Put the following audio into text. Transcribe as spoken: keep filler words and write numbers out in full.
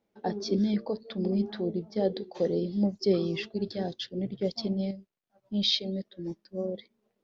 akeneye ko tumwitura ibyo yadukoreye nk'umubyeyi. ijwi ryacu niryo akeneye nk'ishimwe. tumutore